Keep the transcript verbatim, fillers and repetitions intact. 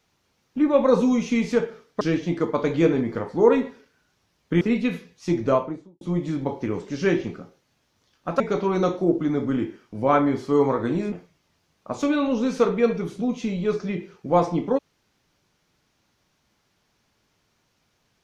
либо образующиеся кишечника патогенной микрофлорой, при артрите всегда присутствует дисбактериоз кишечника. А также которые накоплены были вами в своем организме. Особенно нужны сорбенты в случае, если у вас не просто